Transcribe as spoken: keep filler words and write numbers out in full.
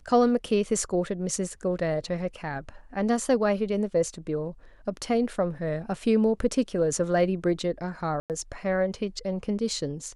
Colin McKeith escorted Missus Gildea to her cab, and as they waited in the vestibule, obtained from her a few more particulars of Lady Bridget O'Hara's parentage and conditions.